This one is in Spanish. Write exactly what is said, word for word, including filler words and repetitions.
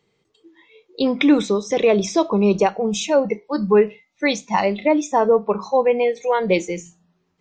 Incluso se realizó con ella un show de fútbol freestyle realizado por jóvenes ruandeses.